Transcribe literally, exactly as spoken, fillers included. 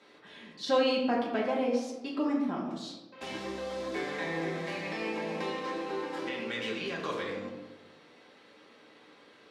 Soy Paqui Pallares y comenzamos. En Mediodía Cope.